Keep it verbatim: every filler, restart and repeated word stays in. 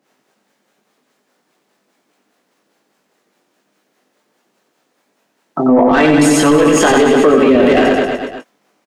Oh, I'm so excited for the other.